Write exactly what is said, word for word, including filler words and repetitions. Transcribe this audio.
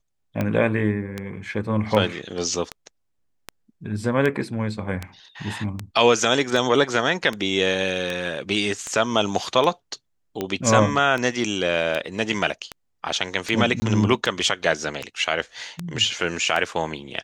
يعني الأهلي الشيطان فدي الحمر. بالظبط. الزمالك اسمه إيه صحيح؟ اسمه هو الزمالك زي ما بقول لك زمان كان بي بيتسمى المختلط، آه. وبيتسمى نادي ال- النادي الملكي، عشان كان في ملك من الملوك كان بيشجع الزمالك، مش عارف، مش مش عارف هو مين